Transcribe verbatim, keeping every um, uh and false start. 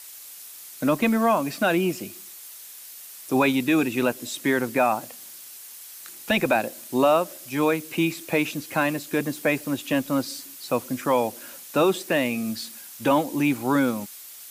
And don't get me wrong, it's not easy. The way you do it is you let the Spirit of God. Think about it. Love, joy, peace, patience, kindness, goodness, faithfulness, gentleness, self-control. Those things don't leave room